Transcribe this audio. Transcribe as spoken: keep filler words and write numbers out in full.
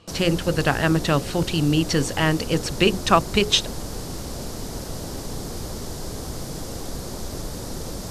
Tent with a diameter of forty meters and its big top pitched